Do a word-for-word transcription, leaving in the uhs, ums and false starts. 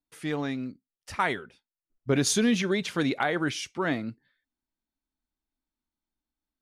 feeling tired. But as soon as you reach for the Irish Spring,